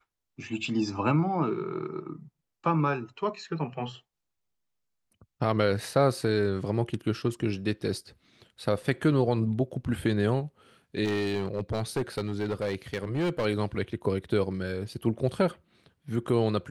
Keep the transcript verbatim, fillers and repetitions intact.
Je l'utilise vraiment euh, pas mal. Toi, qu'est-ce que t'en penses? Ah ben ça, c'est vraiment quelque chose que je déteste. Ça fait que nous rendre beaucoup plus fainéants et on pensait que ça nous aiderait à écrire mieux, par exemple avec les correcteurs, mais c'est tout le contraire. Vu qu'on n'a